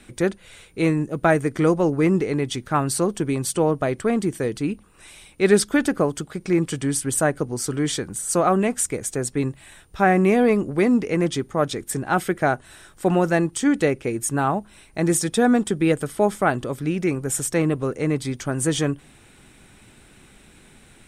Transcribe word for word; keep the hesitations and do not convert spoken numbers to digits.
in by the Global Wind Energy Council to be installed by twenty thirty, it is critical to quickly introduce recyclable solutions. So our next guest has been pioneering wind energy projects in Africa for more than two decades now and is determined to be at the forefront of leading the sustainable energy transition.